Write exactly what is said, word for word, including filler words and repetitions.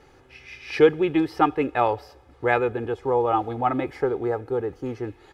Should we do something else rather than just roll it on? We want to make sure that we have good adhesion.